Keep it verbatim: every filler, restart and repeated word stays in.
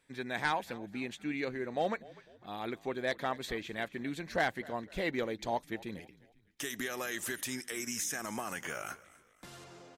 in the house, and we'll be in studio here in a moment. Uh, I look forward to that conversation after news and traffic on K B L A Talk fifteen eighty. K B L A fifteen eighty Santa Monica.